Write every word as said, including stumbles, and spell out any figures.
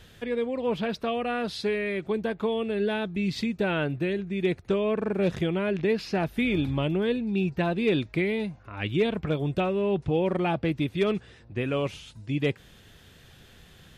de Burgos a esta hora se cuenta con la visita del director regional de SACIL, Manuel Mitadiel, que ayer, preguntado por la petición de los directores